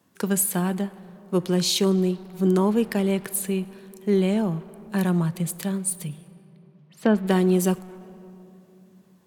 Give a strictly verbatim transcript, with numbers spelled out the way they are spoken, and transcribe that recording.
Квасада, воплощенный в новой коллекции Лео «Ароматы странствий». Создание закона